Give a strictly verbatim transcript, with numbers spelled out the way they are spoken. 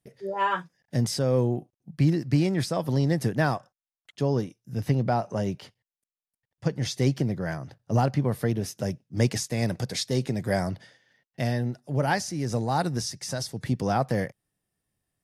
Yeah. And so be, be in yourself and lean into it. Now, Jolie, the thing about like putting your stake in the ground, a lot of people are afraid to like make a stand and put their stake in the ground. And what I see is a lot of the successful people out there,